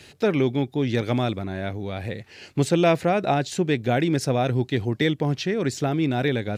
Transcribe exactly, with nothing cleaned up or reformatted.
सत्तर लोगों को यरगमाल बनाया हुआ है। मुसल्लह अफराद आज सुबह गाड़ी में सवार होकर होटल पहुंचे और इस्लामी नारे लगाते